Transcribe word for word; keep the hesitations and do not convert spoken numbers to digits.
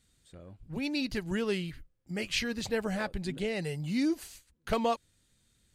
So we need to really make sure this never happens again. And you've come up